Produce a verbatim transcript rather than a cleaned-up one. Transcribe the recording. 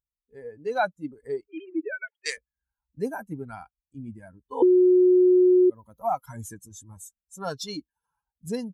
えー、ネガティブ、えー、いい意味ではなくて、ネガティブな意味であると、他の方は解説します。すなわち、全